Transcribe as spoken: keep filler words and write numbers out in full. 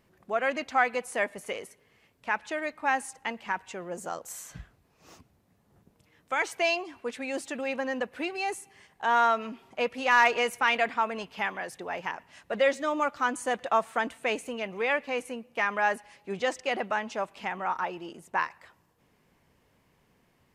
What are the target surfaces? Capture request and capture results. First thing, which we used to do even in the previous um, A P I, is find out how many cameras do I have. But there's no more concept of front-facing and rear-facing cameras. You just get a bunch of camera I Ds back.